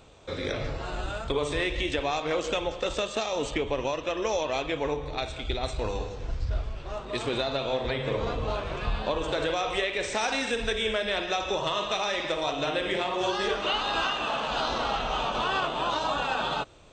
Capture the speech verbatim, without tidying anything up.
दिया। तो बस एक ही जवाब है उसका मुख्तसर सा, उसके ऊपर गौर कर लो और आगे बढ़ो, आज की क्लास पढ़ो, इसमें ज्यादा गौर नहीं करो। और उसका जवाब यह है कि सारी जिंदगी मैंने अल्लाह को हाँ कहा, एक दफा अल्लाह ने भी हाँ बोल दिया।